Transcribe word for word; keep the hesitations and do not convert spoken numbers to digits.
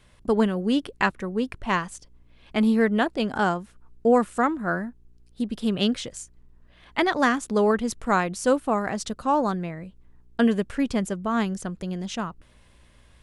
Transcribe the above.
But when a week after week passed, and he heard nothing of or from her, he became anxious, and at last lowered his pride so far as to call on Mary, under the pretense of buying something in the shop.